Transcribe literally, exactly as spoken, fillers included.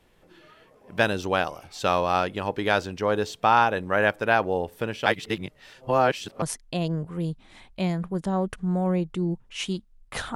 Venezuela. So, uh, you know, hope you guys enjoy this spot. And right after that, we'll finish up. Was angry, and without more ado, she